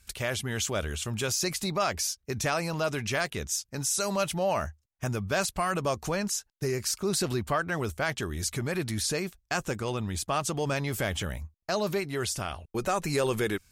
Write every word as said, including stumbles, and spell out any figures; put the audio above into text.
Cashmere sweaters from just sixty bucks, Italian leather jackets, and so much more. And the best part about Quince, they exclusively partner with factories committed to safe, ethical, and responsible manufacturing. Elevate your style without the elevated...